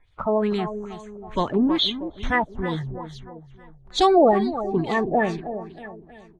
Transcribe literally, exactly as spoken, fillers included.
Calling F for English, press one. 中文请按二。